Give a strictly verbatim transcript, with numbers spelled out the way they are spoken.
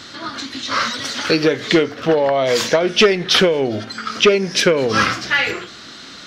He's a good boy. Go gentle. Gentle.